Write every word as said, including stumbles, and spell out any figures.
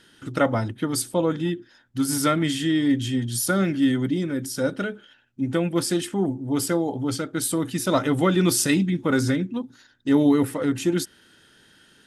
o trabalho? Porque você falou ali dos exames de, de, de sangue, urina, etcétera. Então você, tipo, você, é o- você é a pessoa que, sei lá, eu vou ali no Sabin, por exemplo, eu, eu, fa- eu tiro